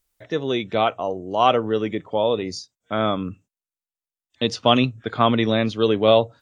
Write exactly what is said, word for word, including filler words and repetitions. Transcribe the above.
Actively got a lot of really good qualities. Um, it's funny. The comedy lands really well.